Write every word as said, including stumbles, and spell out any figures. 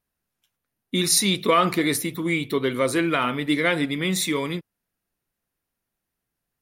Il sito ha anche restituito del vasellame di grandi dimensioni